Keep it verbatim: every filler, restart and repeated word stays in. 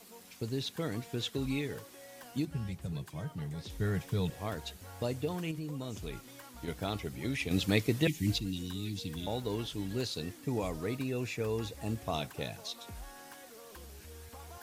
for this current fiscal year. You can become a partner with Spirit-Filled Hearts by donating monthly. Your contributions make a difference in the lives of all those who listen to our radio shows and podcasts.